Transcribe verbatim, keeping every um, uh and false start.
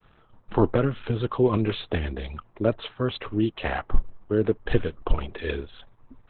For better physical understanding, let's first recap where the pivot point is.